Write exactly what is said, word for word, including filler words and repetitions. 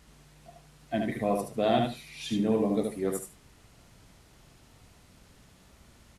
And because of that, she no longer feels